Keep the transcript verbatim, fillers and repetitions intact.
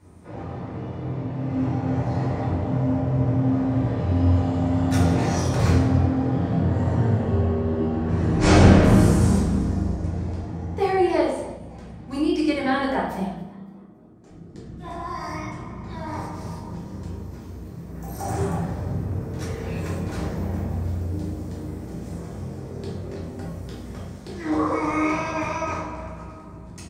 There he is! We need to get him out of that thing.